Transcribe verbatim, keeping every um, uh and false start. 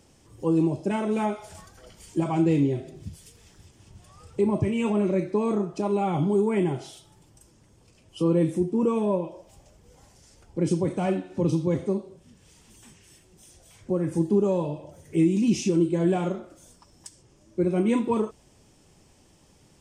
o demostrarla la pandemia. Hemos tenido con el rector charlas muy buenas sobre el futuro presupuestal, por supuesto, por el futuro edilicio, ni que hablar, pero también por